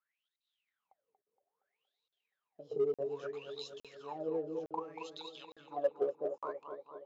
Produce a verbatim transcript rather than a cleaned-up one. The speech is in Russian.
Я вижу кости, я вижу кости, я вижу кости.